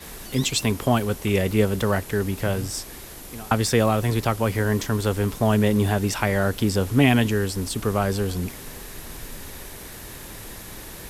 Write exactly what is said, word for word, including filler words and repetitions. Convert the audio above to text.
interesting point with the idea of a director, because you know, obviously a lot of things we talk about here in terms of employment, and you have these hierarchies of managers and supervisors, and